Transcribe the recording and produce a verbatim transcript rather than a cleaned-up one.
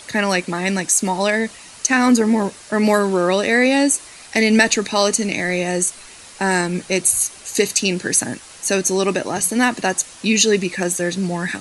kind of like mine, like smaller towns or more or more rural areas. And in metropolitan areas, um, it's fifteen percent. So it's a little bit less than that, but that's usually because there's more